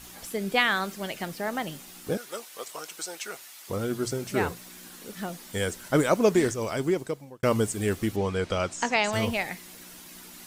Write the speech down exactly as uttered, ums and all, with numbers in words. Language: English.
ups and downs when it comes to our money. Yeah, no, that's one hundred percent true. one hundred percent true. Yeah. Oh. Yes. I mean, I would love to hear. So I, we have a couple more comments in here, people and their thoughts. Okay, I so, want to hear.